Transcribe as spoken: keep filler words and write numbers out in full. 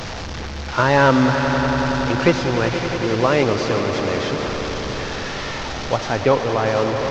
I am increasingly relying on still imagination. What I don't rely on